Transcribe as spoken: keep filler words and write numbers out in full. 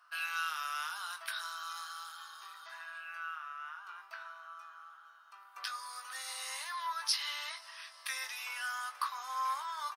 तूने मुझे तेरी आँखों